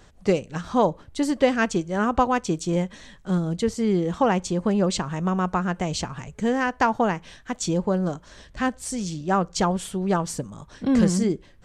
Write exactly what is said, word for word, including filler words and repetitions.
对，然后就是对他姐姐，然后包括姐姐呃，就是后来结婚有小孩，妈妈帮他带小孩，可是他到后来他结婚了，他自己要教书要什么、嗯、可是